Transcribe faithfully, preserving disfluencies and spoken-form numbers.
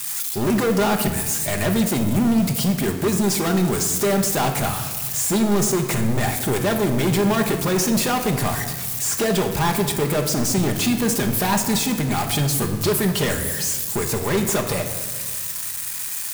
legal documents, and everything you need to keep your business running with Stamps dot com. Seamlessly connect with every major marketplace and shopping cart. Schedule package pickups and see your cheapest and fastest shipping options from different carriers with the rates up to